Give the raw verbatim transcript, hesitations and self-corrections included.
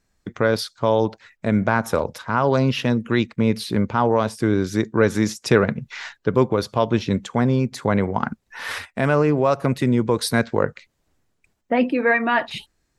press called Embattled, How Ancient Greek Myths Empower Us to Resist Tyranny. The book was published in twenty twenty-one. Emily, welcome to New Books Network. Thank you very much.